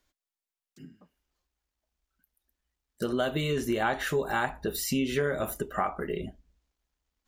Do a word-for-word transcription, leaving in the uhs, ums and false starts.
The levy is the actual act of seizure of the property.